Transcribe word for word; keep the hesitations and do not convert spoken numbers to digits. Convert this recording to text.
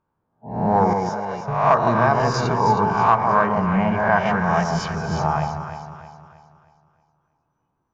Oh, sorry, that is took over the copyright and manufacturing license for the design.